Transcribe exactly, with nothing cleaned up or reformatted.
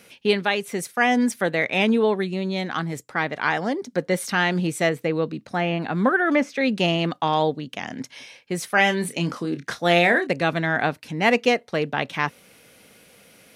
He invites his friends for their annual reunion on his private island, but this time he says they will be playing a murder mystery game all weekend. His friends include Claire, the governor of Connecticut, played by Kath.